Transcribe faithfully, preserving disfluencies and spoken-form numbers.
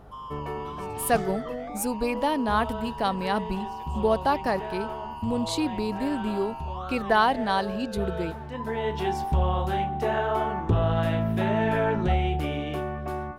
ਸਗੋਂ ਜ਼ੁਬੈਦਾ ਨਾਟ ਦੀ ਕਾਮਯਾਬੀ ਬਹੁਤਾ ਕਰਕੇ ਮੁਨਸ਼ੀ ਬੇਦਿਲ ਦਿਓ ਕਿਰਦਾਰ ਨਾਲ ਹੀ ਜੁੜ ਗਈ.